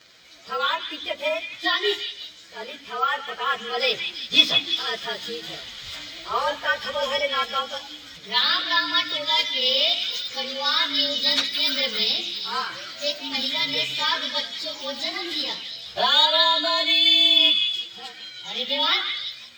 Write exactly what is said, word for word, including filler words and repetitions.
थवार कितने थे? चालीस। चालीस थवार पचास मले। जी सर। अच्छा ठीक है। और क्या खबर है लेना गाँव का? राम रामा टोला के परिवार नियोजन केंद्र में हाँ एक महिला ने सात बच्चों को जन्म दिया। रामा अरे देवा